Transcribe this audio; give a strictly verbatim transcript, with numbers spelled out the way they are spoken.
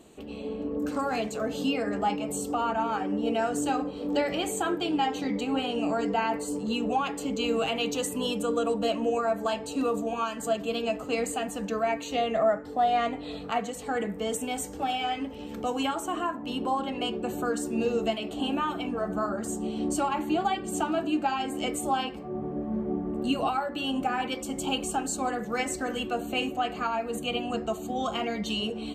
current or here, like it's spot on, you know? So there is something that you're doing or that you want to do, and it just needs a little bit more of like Two of Wands, like getting a clear sense of direction or a plan. I just heard a business plan, but we also have be bold and make the first move, and it came out in reverse. So I feel like some of you guys, it's like you are being guided to take some sort of risk or leap of faith, like how I was getting with the Fool energy.